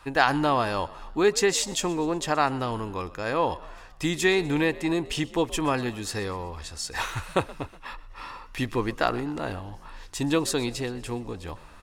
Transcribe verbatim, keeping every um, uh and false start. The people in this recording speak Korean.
근데 안 나와요. 왜 제 신청곡은 잘 안 나오는 걸까요? 디제이 눈에 띄는 비법 좀 알려주세요 하셨어요. 비법이 따로 있나요? 진정성이 제일 좋은 거죠.